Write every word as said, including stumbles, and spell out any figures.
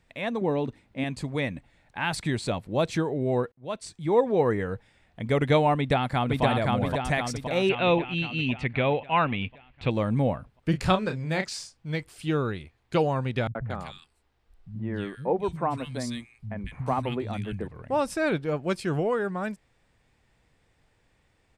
and the world and to win. Ask yourself, what's your war? What's your warrior? And go to go army dot com to find out more. Text A O E E to Go Army to learn more. Become the next Nick Fury. go army dot com. You're, You're over-promising and probably under-delivering. Well, it said, uh, what's your warrior? Mine